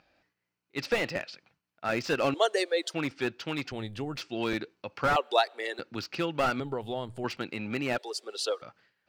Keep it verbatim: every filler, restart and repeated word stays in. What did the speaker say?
It's fantastic. Uh, he said, on Monday, May twenty-fifth, twenty twenty, George Floyd, a proud black man, was killed by a member of law enforcement in Minneapolis, Minnesota.